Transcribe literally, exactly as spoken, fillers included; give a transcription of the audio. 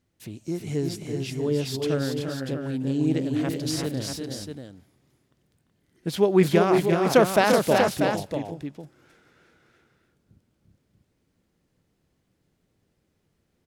It is the joyous turn that we need and have to sit in. It's what we've got. It's our fastball, people.